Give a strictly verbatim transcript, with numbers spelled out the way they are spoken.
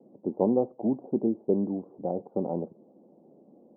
besonders gut für dich, wenn du vielleicht schon ein